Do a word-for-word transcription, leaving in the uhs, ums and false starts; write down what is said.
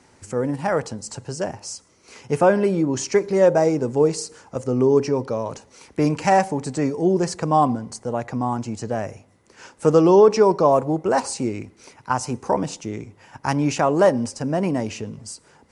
for an inheritance to possess. If only you will strictly obey the voice of the Lord your God, being careful to do all this commandment that I command you today. For the Lord your God will bless you, as he promised you, and you shall lend to many nations,